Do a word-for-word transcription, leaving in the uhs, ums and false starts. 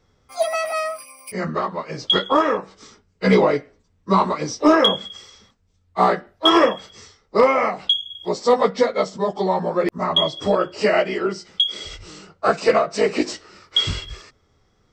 Yeah, Mama is... Uh, anyway, Mama is... Uh, I... Uh, uh, will someone check that smoke alarm already? Mama's poor cat ears. I cannot take it.